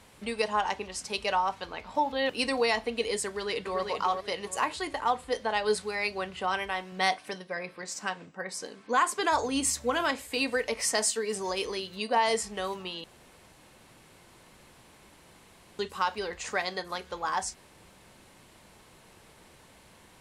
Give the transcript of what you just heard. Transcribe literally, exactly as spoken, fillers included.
I do get hot, I can just take it off and like hold it. Either way, I think it is a really adorable, really adorable outfit, and it's actually the outfit that I was wearing when John and I met for the very first time in person. Last but not least, one of my favorite accessories lately, you guys know me. Really popular trend in like the last